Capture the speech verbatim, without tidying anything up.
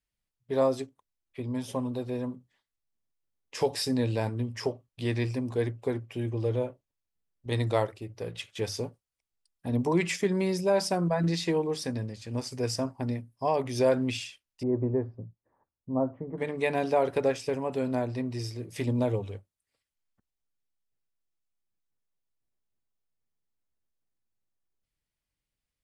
Birazcık filmin sonunda dedim çok sinirlendim, çok gerildim, garip garip duygulara beni gark etti açıkçası. Hani bu üç filmi izlersen bence şey olur senin için. Nasıl desem hani aa güzelmiş diyebilirsin. Bunlar çünkü benim genelde arkadaşlarıma da önerdiğim dizi filmler oluyor.